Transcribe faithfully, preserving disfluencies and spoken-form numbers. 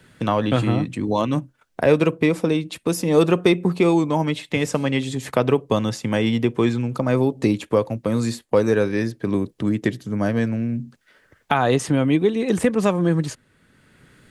final ali de, Aham. de um ano. Aí eu dropei, eu falei, tipo assim, eu dropei porque eu normalmente tenho essa mania de ficar dropando, assim, mas aí depois eu nunca mais voltei. Tipo, eu acompanho os spoilers às vezes pelo Twitter e tudo mais, mas não. Ah, esse meu amigo, ele, ele sempre usava o mesmo disco.